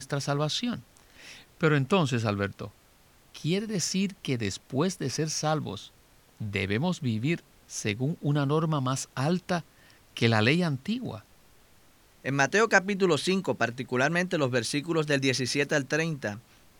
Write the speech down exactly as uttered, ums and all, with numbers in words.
nuestra salvación. Pero entonces, Alberto, ¿quiere decir que después de ser salvos debemos vivir según una norma más alta que la ley antigua? En Mateo capítulo cinco, particularmente los versículos del diecisiete al treinta,